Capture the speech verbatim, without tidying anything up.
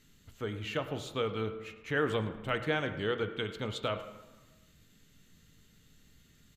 if he shuffles the, the chairs on the Titanic there, that it's going to stop